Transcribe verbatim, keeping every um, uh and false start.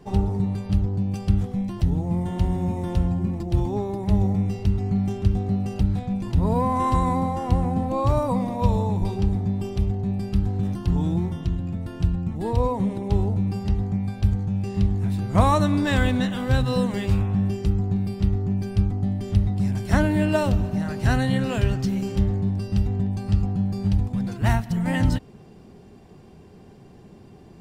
All the merriment and revelry, can I count on your love, can I count on your loyalty? When the laughter ends